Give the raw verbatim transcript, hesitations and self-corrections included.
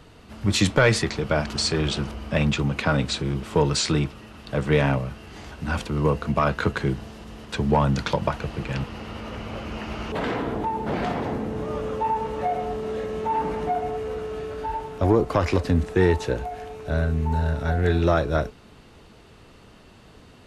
which is basically about a series of angel mechanics who fall asleep every hour and have to be woken by a cuckoo to wind the clock back up again. I've worked quite a lot in theatre, and uh, I really like that.